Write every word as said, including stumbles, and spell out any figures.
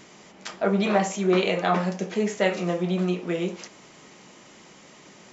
a really messy way and I'll have to place them in a really neat way.